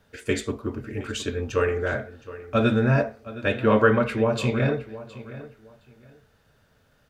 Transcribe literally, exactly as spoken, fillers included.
Facebook group if you're interested in joining that. Other than that, thank you all very much for watching again.